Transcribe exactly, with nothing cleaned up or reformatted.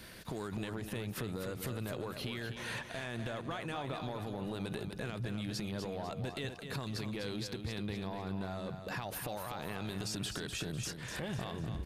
cord and everything for the for the network here. And uh, right now I've got Marvel Unlimited, and I've been using it a lot, but it comes and goes depending on uh, how far I am in the subscriptions. Um,